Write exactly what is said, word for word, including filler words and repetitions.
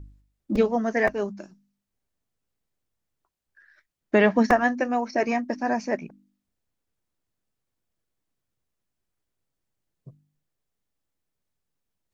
yo como terapeuta, pero justamente me gustaría empezar a hacerlo.